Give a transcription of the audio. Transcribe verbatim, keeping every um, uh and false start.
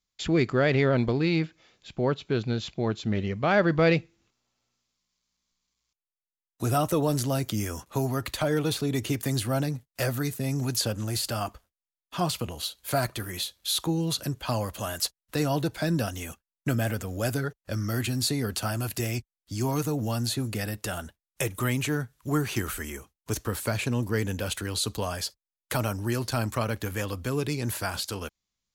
Next week, right here on Believe, Sports Business, Sports Media. Bye, everybody. Without the ones like you, who work tirelessly to keep things running, everything would suddenly stop. Hospitals, factories, schools, and power plants, they all depend on you. No matter the weather, emergency, or time of day, you're the ones who get it done. At Grainger, we're here for you with professional-grade industrial supplies. Count on real-time product availability and fast delivery.